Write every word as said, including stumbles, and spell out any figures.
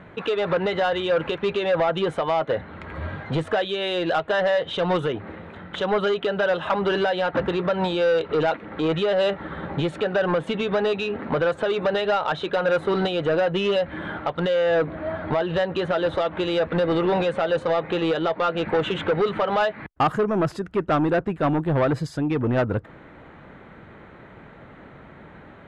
के में बनने जा रही है और के पी के में वादी सवात है, जिसका ये इलाका है शमोज़ई। शमोज़ई के अंदर अल्हम्दुलिल्लाह यहाँ तकरीबन ये एरिया है जिसके अंदर मस्जिद भी बनेगी, मदरसा भी बनेगा। आशिकान रसूल ने ये जगह दी है अपने वालिदैन के साले सवाब के लिए, अपने बुजुर्गों के साले सवाब के लिए। अल्लाह पाक ये कोशिश कबूल फरमाए। आखिर में मस्जिद के तामीराती कामों के हवाले से संगे बुनियाद रख